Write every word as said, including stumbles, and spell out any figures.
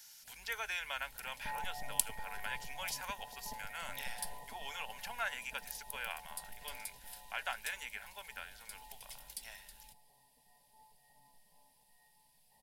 문제가 될 만한 그런 발언이었습니다. 오전 발언이. 만약 김건희 사과가 없었으면은 예. 이거 오늘 엄청난 얘기가 됐을 거예요. 아마 이건 말도 안 되는 얘기를 한 겁니다. 윤석열 후보가. 예.